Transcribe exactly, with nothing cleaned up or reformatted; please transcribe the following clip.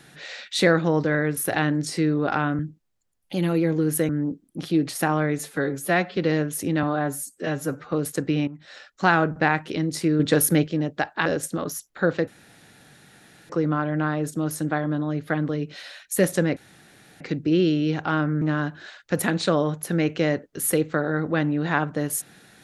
shareholders and to, um, you know, you're losing huge salaries for executives, you know, as as opposed to being plowed back into just making it the most perfectly modernized, most environmentally friendly system it could be. Um, uh, potential to make it safer when you have this